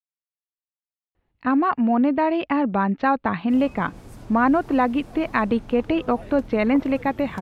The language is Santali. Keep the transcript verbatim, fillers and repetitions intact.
ᱟᱢᱟᱜ ᱢᱚᱱᱮ ᱫᱟᱲᱮ ᱟᱨ ᱵᱟᱧᱪᱟᱣ ᱛᱟᱦᱮᱱ ᱞᱮᱠᱟ ᱢᱟᱱᱚᱛ ᱞᱟᱹᱜᱤᱫ ᱛᱮ ᱟᱹᱰᱤ ᱠᱮᱴᱮᱡ ᱚᱠᱛᱚ ᱪᱮᱞᱮᱧᱡᱽ ᱞᱮᱠᱟᱛᱮ